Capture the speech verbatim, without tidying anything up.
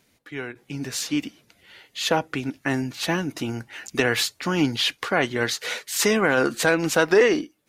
appeared in the city, shouting and chanting their strange prayers several times a day.